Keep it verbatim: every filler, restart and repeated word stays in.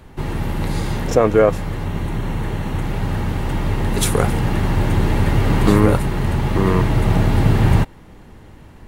Sounds rough. It's rough. It's mm. rough. Mm.